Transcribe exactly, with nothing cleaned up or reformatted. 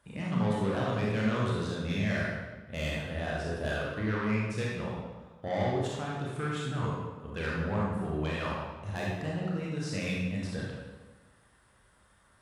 The animals would elevate their noses in the air, and, as if at a prearranged signal, all would strike the first note of their mournful wail at identically the same instant.